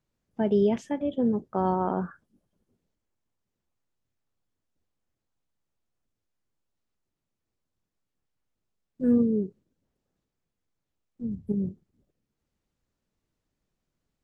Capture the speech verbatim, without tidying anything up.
ぱり癒されるのか。うん。うん、うん。